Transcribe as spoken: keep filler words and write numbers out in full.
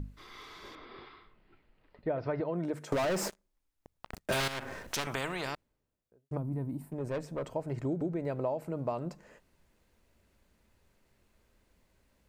Ja, das war hier Only Live Twice. Äh, John Barry hat mal wieder, wie ich finde, selbst übertroffen. Ich lobe ihn ja am laufenden Band.